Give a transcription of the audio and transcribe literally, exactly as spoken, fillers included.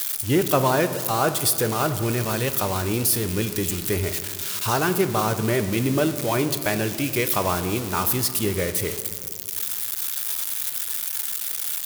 یہ قواعد آج استعمال ہونے والے قوانین سے ملتے جلتے ہیں، حالانکہ بعد میں منیمل پوائنٹ پینلٹی کے قوانین نافذ کیے گئے تھے۔